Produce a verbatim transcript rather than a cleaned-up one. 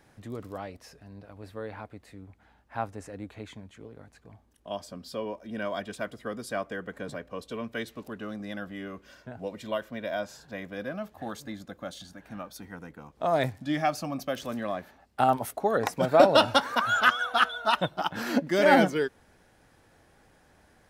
do it right. And I was very happy to have this education at Juilliard School. Awesome. So, you know, I just have to throw this out there because I posted on Facebook, we're doing the interview. Yeah. What would you like for me to ask David? And of course, these are the questions that came up, so here they go. All right. Do you have someone special in your life? Um, of course, my viola. Good yeah. answer.